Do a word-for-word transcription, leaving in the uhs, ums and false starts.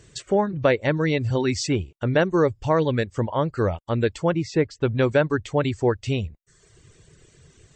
formed by Emrian Halisi, a member of parliament from Ankara, on the twenty-sixth of November twenty fourteen.